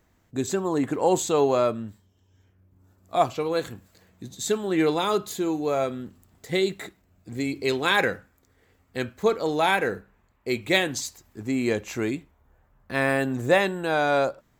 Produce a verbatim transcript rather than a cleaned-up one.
Similarly, you could also, um, oh, Shalom Aleichem. Similarly, you're allowed to um, take the a ladder and put a ladder against the uh, tree, and then uh,